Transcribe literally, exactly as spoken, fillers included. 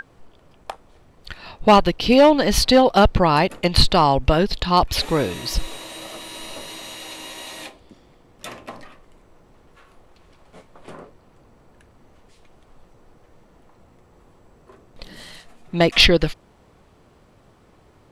While the kiln is still upright, install both top screws. Make sure the